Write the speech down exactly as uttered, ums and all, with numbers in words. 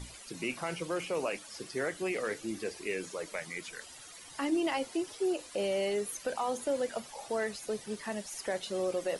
to be controversial, like satirically, or if he just is like by nature? I mean, I think he is, but also like, of course, like we kind of stretch a little bit